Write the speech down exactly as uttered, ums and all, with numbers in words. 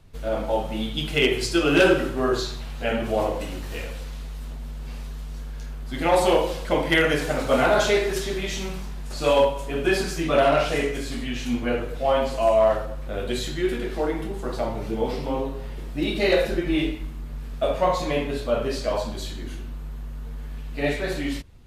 um, of the E K F is still a little bit worse than the one of the U K F. So you can also compare this kind of banana-shaped distribution. So if this is the banana-shaped distribution where the points are uh, distributed according to, for example, the motion model, the E K F typically approximate this by this Gaussian distribution. You can especially use